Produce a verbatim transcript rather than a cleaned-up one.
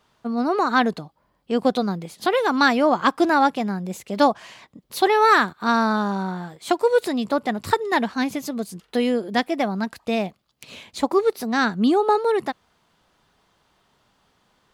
ものもあるということなんです。それがまあ要は悪なわけなんですけど、それはあ植物にとっての単なる排泄物というだけではなくて、植物が身を守るため